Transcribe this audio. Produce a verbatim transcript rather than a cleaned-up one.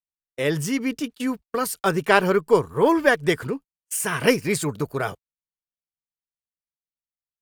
LGBTQ plus अधिकारहरूको rollback देख्नु साह्रै रिस उठ्दो कुरा हो।